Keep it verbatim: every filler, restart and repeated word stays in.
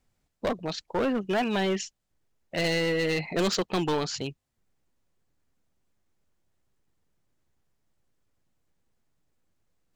algumas coisas, né? Mas é, eu não sou tão bom assim.